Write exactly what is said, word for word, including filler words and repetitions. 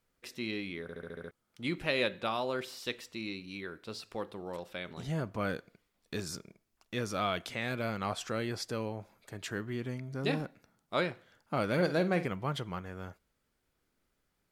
sixty a year. You pay a dollar sixty a year to support the royal family. Yeah, but is is uh, Canada and Australia still contributing to yeah. that? Oh yeah. Oh, they're they're making a bunch of money then.